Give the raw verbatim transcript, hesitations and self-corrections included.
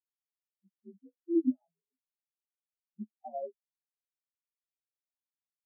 because